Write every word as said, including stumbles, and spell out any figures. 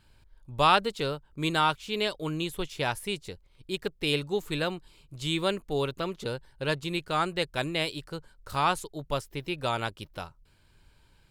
बाद इच मीनाक्षी ने उन्नी सौ छेआसी च इक तेलुगु फिल्म जीवन पोरतम च रजनीकांत दे कन्नै इक खास उपस्थिति गाना कीता।